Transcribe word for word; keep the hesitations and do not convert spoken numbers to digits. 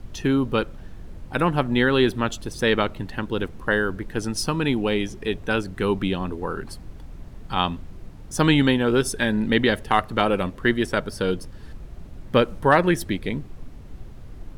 too, but I don't have nearly as much to say about contemplative prayer because in so many ways it does go beyond words. Um, some of you may know this, and maybe I've talked about it on previous episodes, but broadly speaking,